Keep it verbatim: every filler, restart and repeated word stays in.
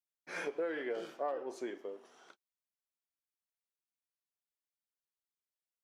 There you go. All right, we'll see you, folks.